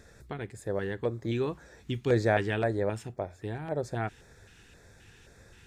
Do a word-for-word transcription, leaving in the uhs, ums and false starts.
para que se vaya contigo y pues ya, ya la llevas a pasear, o sea,